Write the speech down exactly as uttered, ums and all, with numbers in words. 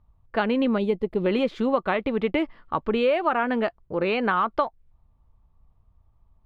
கணினி மையத்துக்கு வெளியே ஷூவை கழட்டி விட்டுட்டு அப்படியே வரானுங்க. ஒரே நாத்தம்.